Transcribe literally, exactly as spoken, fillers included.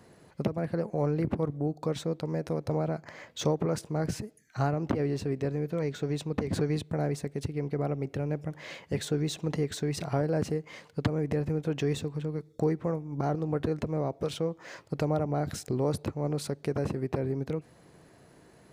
તો તમારે ખાલી ઓનલી ફોર બુક કરશો તમે તો તમારા સો પ્લસ માર્ક્સ આરામથી આવી જશે વિદ્યાર્થી મિત્રો. એકસો વીસમાંથી એકસો વીસ પણ આવી શકે છે, કેમ કે મારા મિત્રને પણ એકસો વીસમાંથી એકસો વીસ આવેલા છે. તો તમે વિદ્યાર્થી મિત્રો જોઈ શકો છો કે કોઈ પણ બહારનું મટીરિયલ તમે વાપરશો તો તમારા માર્ક્સ લોસ થવાની શક્યતા છે વિદ્યાર્થી મિત્રો.